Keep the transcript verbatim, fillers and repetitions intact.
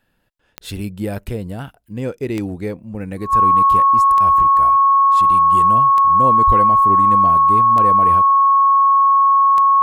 Ciringi ya Kenya nĩyo ĩrĩ uge mũnene gĩtarũ-inĩ kĩa East Africa. Ciringi ĩno no ũmĩkore mabũrũri-inĩ mangĩ marĩa marĩ hakuhĩ.